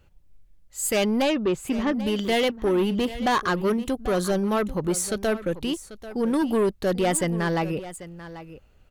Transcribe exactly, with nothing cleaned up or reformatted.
চেন্নাইৰ বেছিভাগ বিল্ডাৰে পৰিৱেশ বা আগন্তুক প্ৰজন্মৰ ভৱিষ্যতৰ প্ৰতি কোনো গুৰুত্ব দিয়া যেন নালাগে।